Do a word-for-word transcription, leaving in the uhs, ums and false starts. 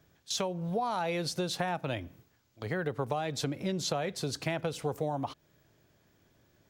So why is this happening? We're here to provide some insights as campus reform